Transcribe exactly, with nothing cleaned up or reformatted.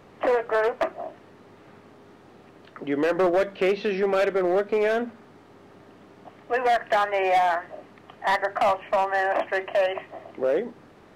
To a group. Do you remember what cases you might have been working on? We worked on the uh, agricultural ministry case. Right.